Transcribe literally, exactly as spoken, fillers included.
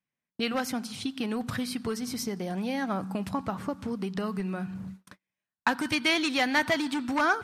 les lois scientifiques et nos présupposés sur ces dernières qu'on prend parfois pour des dogmes. À côté d'elle, il y a Nathalie Dubois,